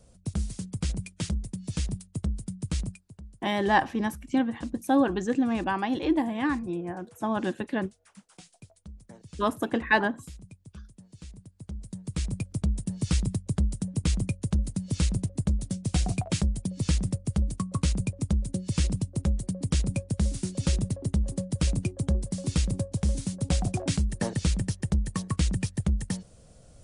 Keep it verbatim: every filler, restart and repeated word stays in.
آه لا، في ناس كتير بتحب تصور بالذات لما يبقى عمايل ايدها، يعني بتصور الفكرة توثق الحدث.